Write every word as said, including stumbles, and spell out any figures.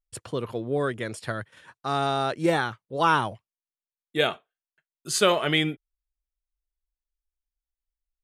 political war against her. Uh, yeah. Wow. Yeah. So, I mean,